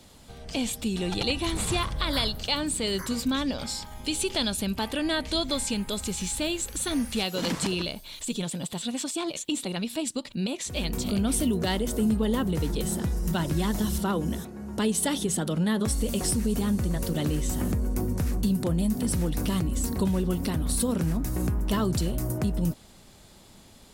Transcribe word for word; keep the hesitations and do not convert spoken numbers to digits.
Estilo y elegancia al alcance de tus manos. Visítanos en Patronato doscientos dieciséis, Santiago de Chile. Síguenos en nuestras redes sociales, Instagram y Facebook, MexEnche. Conoce lugares de inigualable belleza, variada fauna, paisajes adornados de exuberante naturaleza, imponentes volcanes como el volcán Osorno, Caulle y Punta.